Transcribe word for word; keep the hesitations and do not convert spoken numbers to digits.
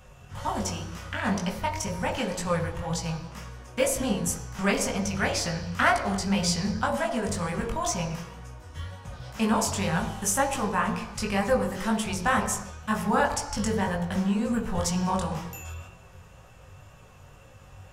quality, and effective regulatory reporting. This means greater integration and automation of regulatory reporting. In Austria, the central bank, together with the country's banks, have worked to develop a new reporting model.